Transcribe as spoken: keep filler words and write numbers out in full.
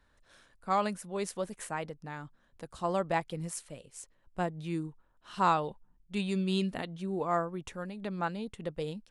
Carling's voice was excited now, the color back in his face. But you, how? Do you mean that you are returning the money to the bank?